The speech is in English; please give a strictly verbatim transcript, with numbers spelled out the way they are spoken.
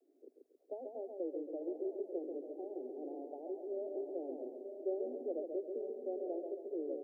Start by saving thirty-three percent of the time on our body care and cleansing. Then get a fifteen cent length of fluid